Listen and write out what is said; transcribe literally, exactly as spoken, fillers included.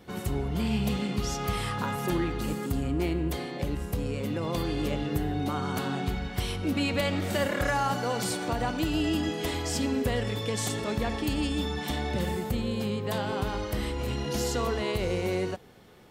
Azules, azul que tienen el cielo y el mar. Viven cerrados para mí, sin ver que estoy aquí, perdida en soledad.